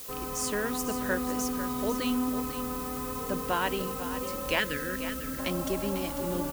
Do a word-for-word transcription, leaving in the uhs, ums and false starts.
It serves the purpose of holding the body together and giving it movement.